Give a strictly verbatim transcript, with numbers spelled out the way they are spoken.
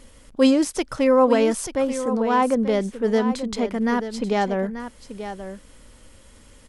We used to clear away a space in the wagon bed for them to take a nap together.